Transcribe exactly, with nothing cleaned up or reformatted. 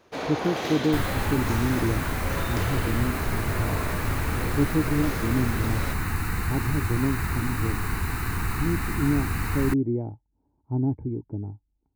ᱯᱚᱛᱚᱵ ᱠᱚᱫᱚ ᱟᱥᱚᱞ ᱜᱚᱱᱚᱝ ᱨᱮᱭᱟᱜ ᱟᱫᱷᱟ ᱜᱚᱱᱚᱝ ᱟᱨ ᱯᱚᱛᱚᱵ ᱨᱮᱭᱟᱜ ᱜᱚᱱᱚᱝ ᱨᱮᱭᱟᱜ ᱟᱫᱷᱟ ᱜᱚᱱᱚᱝ ᱠᱷᱟᱱ ᱜᱮ ᱱᱤᱛ ᱤᱧᱟᱹᱜ ᱠᱟᱹᱣᱰᱤ ᱨᱮᱭᱟᱜ ᱟᱱᱟᱴ ᱦᱩᱭᱩᱜ ᱠᱟᱱᱟ।